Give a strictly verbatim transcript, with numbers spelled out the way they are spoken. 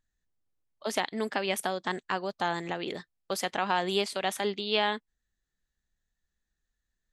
O sea, nunca había estado tan agotada en la vida. O sea, trabajaba diez horas al día.